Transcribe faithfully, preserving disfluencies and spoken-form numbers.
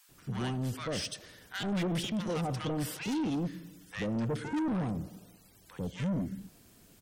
One first, and when people have drunk three, then the poor one. But you,